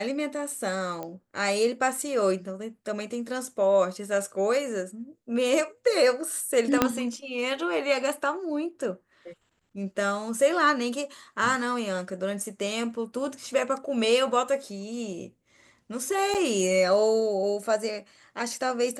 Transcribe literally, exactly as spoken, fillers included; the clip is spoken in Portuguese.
Alimentação. Aí ele passeou, então tem- também tem transporte, essas coisas. Meu Deus, se ele tava sem dinheiro, ele ia gastar muito. Então, sei lá, nem que. Ah, não, Ianca, durante esse tempo, tudo que tiver pra comer, eu boto aqui. Não sei. é, Ou, ou fazer. Acho que talvez